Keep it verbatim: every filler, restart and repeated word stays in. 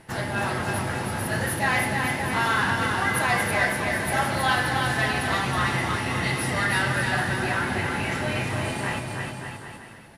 So this guy, uh, size here, sells a lot of top venues online and store now for beyond.